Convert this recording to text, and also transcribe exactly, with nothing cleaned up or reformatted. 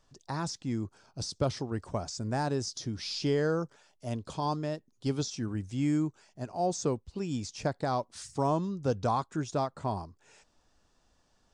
ask you a special request, and that is to share and comment, give us your review, and also please check out from the doctors dot com.